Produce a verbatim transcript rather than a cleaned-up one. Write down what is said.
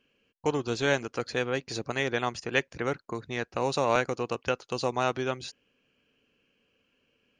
Kodudes ühendatakse päikesepaneel enamasti elektrivõrku, nii et ta osa aega toodab teatud osa majapidamisest.